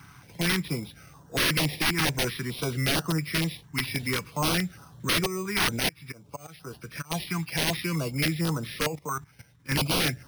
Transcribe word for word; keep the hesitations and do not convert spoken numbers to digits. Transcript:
Plantings. Oregon State University says macronutrients we should be applying regularly are nitrogen, phosphorus, potassium, calcium, magnesium, and sulfur. And again,